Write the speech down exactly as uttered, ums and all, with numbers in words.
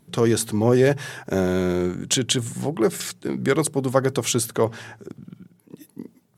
to jest moje. Czy, czy w ogóle, w, biorąc pod uwagę to wszystko,